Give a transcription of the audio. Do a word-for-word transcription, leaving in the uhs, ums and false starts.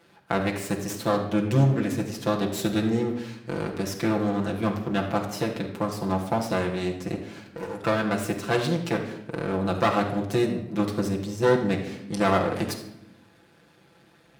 avec cette histoire de double et cette histoire de pseudonyme, euh, parce qu'on a vu en première partie à quel point son enfance avait été euh, quand même assez tragique. Euh, on n'a pas raconté d'autres épisodes, mais il a exp-